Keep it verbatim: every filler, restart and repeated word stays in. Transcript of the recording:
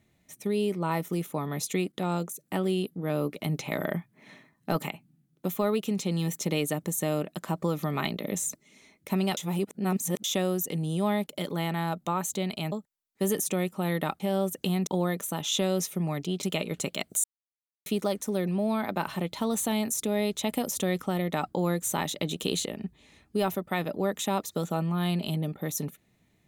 Three lively former street dogs, Ellie, Rogue, and Terror. Okay, before we continue with today's episode, a couple of reminders. Coming up, shows in New York, Atlanta, Boston, and visit storyclire dot hills and org slash shows for more details to get your tickets. If you'd like to learn more about how to tell a science story, check out storyclire dot org slash education. We offer private workshops both online and in person.